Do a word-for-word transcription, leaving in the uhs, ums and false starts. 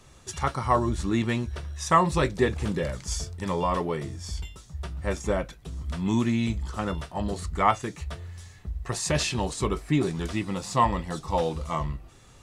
Takaharu's leaving sounds like Dead Can Dance in a lot of ways. Has that moody, kind of almost gothic, processional sort of feeling. There's even a song on here called um,